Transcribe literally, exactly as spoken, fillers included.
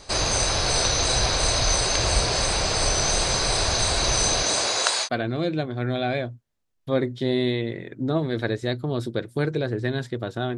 Para no verla, mejor no la veo. Porque no, me parecía como súper fuerte las escenas que pasaban.